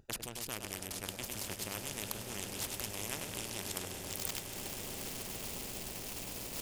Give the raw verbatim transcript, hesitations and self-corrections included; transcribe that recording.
responsabile dei servizi sociali nel comune di Spinea di Jesolo.